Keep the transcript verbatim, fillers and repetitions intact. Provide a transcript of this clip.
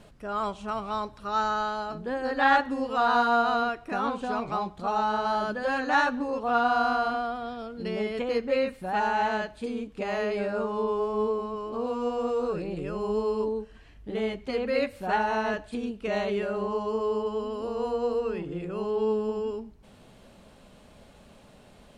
Quand j'en rentra de la bourra, quand j'en rentra de la bourra, l'été bé fatigué, oh, oh, et oh, l'été bé fatigué, oh, et oh.